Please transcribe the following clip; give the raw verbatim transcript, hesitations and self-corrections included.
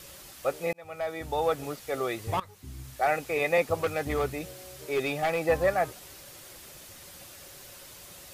પત્નીને મનાવી બહુ જ મુશ્કેલ હોય છે, કારણ કે એને ખબર નથી હોતી કે રિહાણી જે છે ને